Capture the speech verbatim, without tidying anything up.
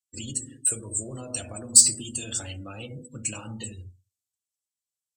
Gebiet für Bewohner der Ballungsgebiete Rhein-Main und Lahn-Dill.